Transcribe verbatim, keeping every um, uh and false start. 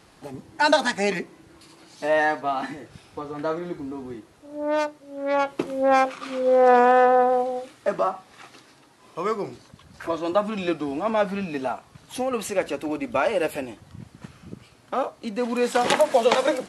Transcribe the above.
Anda tak kiri. Eh, bah, pas anda beli kundo boy. Eh, bah, apa kum? Pas anda beli le do, ngama beli le la. Semua lu bisa kacau tu di bayar refene. Ah, ide buruk sah. Apa pas anda beli?